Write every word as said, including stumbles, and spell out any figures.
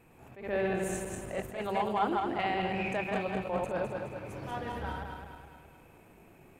because it's been a long one and definitely looking forward to it.